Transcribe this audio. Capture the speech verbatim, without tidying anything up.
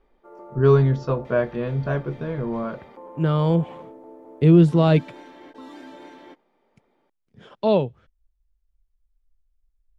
Reeling yourself back in type of thing, or what? No. It was like... Oh.